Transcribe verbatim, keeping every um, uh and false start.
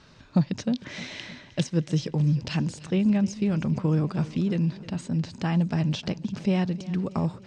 heute. Es wird sich um Tanz drehen ganz viel und um Choreografie, denn das sind deine beiden Steckenpferde, die du auch